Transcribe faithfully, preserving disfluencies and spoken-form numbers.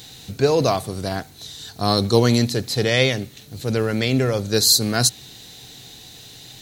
build off of that uh, going into today and, and for the remainder of this semester.